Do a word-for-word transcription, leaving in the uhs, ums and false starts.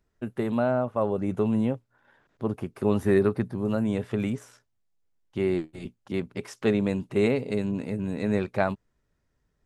el tema favorito mío porque considero que tuve una niñez feliz, que, que experimenté en, en, en el campo